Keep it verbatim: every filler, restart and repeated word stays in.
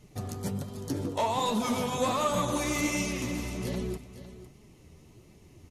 All who are weak